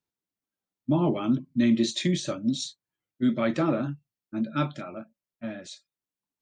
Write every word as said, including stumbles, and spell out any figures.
Marwan named his two sons Ubaydallah and Abdallah heirs.